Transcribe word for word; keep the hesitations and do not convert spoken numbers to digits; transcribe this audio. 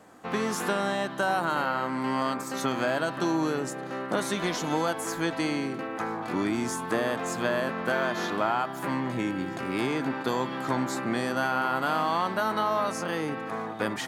Bist du nicht daheim, wenn's schon weiter tust, da sicher schwarz für dich. Wo ist der zweite Schlapfen hin? Jeden Tag kommst mit einer anderen Ausrede beim